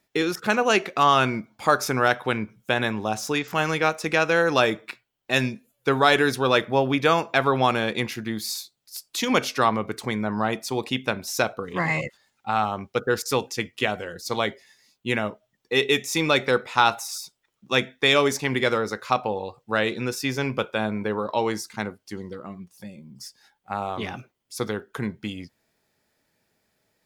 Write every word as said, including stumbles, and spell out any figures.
It was kind of like on Parks and Rec when Ben and Leslie finally got together, like, and the writers were like, well, we don't ever want to introduce too much drama between them, right? So we'll keep them separate. Right. Um, but they're still together. So, like, you know, it, it seemed like their paths, like, they always came together as a couple, right, in the season, but then they were always kind of doing their own things. Um, yeah. So there couldn't be